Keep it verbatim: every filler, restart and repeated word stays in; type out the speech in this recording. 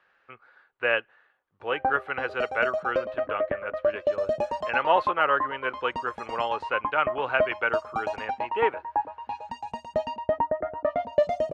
that Blake Griffin has had a better career than Tim Duncan. That's ridiculous. And I'm also not arguing that Blake Griffin, when all is said and done, will have a better career than Anthony Davis.